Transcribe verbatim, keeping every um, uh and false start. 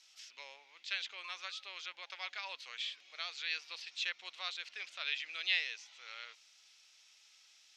Bo ciężko nazwać to, że była to walka o coś. Raz, że jest dosyć ciepło, dwa, że w tym wcale zimno nie jest.